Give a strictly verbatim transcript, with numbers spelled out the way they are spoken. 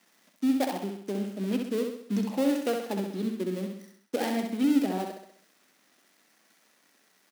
Diese Addition vermittelt die Kohlenstoff-Halogenbindung zu einer Green Guard